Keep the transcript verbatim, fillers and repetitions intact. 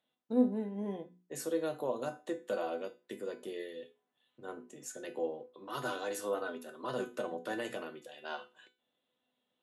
うんうんうん。で、それがこう上がってったら上がっていくだけ、なんていうんですかね、こう、まだ上がりそうだなみたいな、まだ売ったらもったいないかなみたいな